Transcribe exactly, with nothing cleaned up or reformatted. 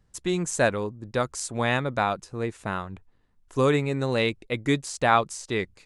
It's being settled, the ducks swam about till they found, floating in the lake, a good stout stick.